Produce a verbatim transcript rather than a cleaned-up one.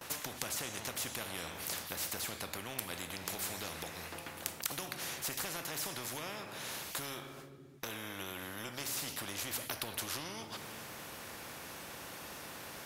pour passer à une étape supérieure. La citation est un peu longue, mais elle est d'une profondeur. Bon. Donc, c'est très intéressant de voir que euh, le, le Messie que les Juifs attendent toujours